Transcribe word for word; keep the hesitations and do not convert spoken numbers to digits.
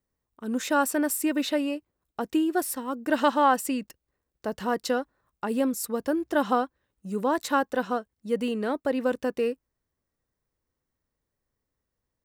अनुशासनस्य विषये अतीव साग्रहः आसीत्, तथा च अयं स्वतन्त्रः युवा छात्रः यदि न परिवर्तते।